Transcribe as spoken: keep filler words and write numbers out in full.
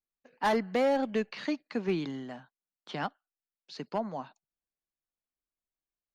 Albert de Criqueville. Tiens, c'est pour moi.